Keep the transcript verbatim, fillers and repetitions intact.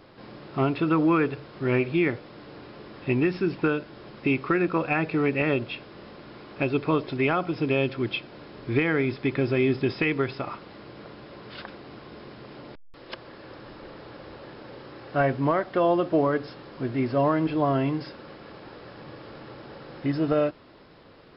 onto the wood right here. And this is the, the critical accurate edge, as opposed to the opposite edge, which varies because I used a saber saw. I've marked all the boards with these orange lines. These are the